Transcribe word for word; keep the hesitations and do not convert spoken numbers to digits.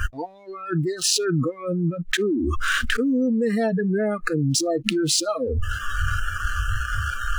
All our gifts are gone but two, two mad Americans like yourself.